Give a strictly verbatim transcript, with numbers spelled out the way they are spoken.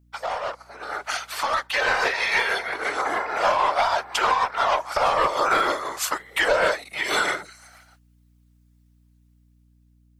forget you. No, I don't know how to forget you.